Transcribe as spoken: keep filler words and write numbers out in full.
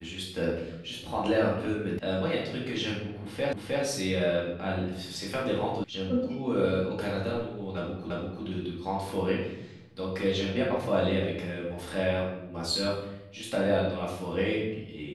Juste, heu, juste prendre l'air un peu, me heu, moi, il y a un truc que j'aime beaucoup faire faire, c'est, heu, al c'est faire des rando j'aime OK. beaucoup, heu, au Canada, nous, on a beaucoup on a beaucoup de de grandes forêts, donc heu, j'aime bien parfois aller avec, heu, mon frère ou ma sœur, juste aller à dans la forêt puis et